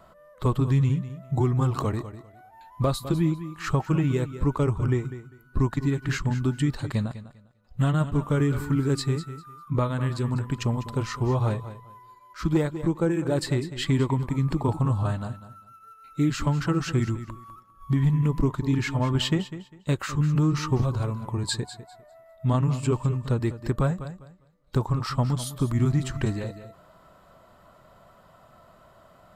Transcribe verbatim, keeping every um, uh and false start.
ততদিনই গোলমাল করে। বাস্তবিক সকলেই এক প্রকার হলে প্রকৃতির একটি সৌন্দর্যই থাকে না। নানা প্রকারের ফুল গাছে বাগানের যেমন একটি চমৎকার শোভা হয়, শুধু এক প্রকারের গাছে সেই রকমটি কিন্তু কখনো হয় না। এই সংসারও সেই রূপ, বিভিন্ন প্রকৃতির সমাবেশে এক সুন্দর শোভা ধারণ করেছে। মানুষ যখন তা দেখতে পায় তখন সমস্ত বিরোধী ছুটে যায়।